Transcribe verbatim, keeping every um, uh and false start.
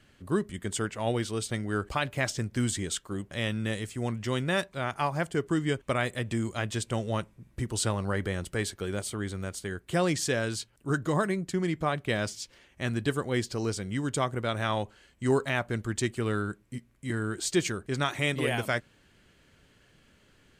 group. You can search Always Listening. We're a podcast enthusiast group. And uh, if you want to join that, uh, I'll have to approve you. But I, I do. I just don't want people selling Ray-Bans, basically. That's the reason that's there. Kelly says, regarding too many podcasts and the different ways to listen, you were talking about how your app in particular, your Stitcher, is not handling yeah. the fact